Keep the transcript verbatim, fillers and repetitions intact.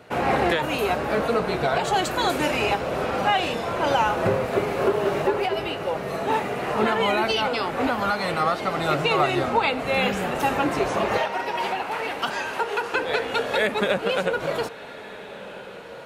Todavía. Esto no pica, ¿eh? Eso es todo perría. Ahí, al lado. La vía de Vigo. Una molaca, una molaca de Navasca ha venido al caballo. ¿Qué del puente es de San Francisco? ¿Por qué me lleva la corriente?